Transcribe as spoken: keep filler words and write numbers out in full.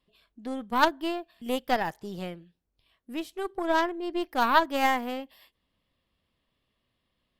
दुर्भाग्य लेकर आती है। विष्णु पुराण में भी कहा गया है